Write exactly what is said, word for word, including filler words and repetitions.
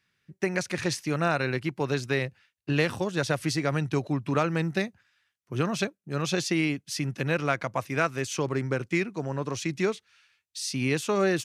tengas que gestionar el equipo desde lejos, ya sea físicamente o culturalmente, pues yo no sé. Yo no sé si sin tener la capacidad de sobreinvertir, como en otros sitios, si eso es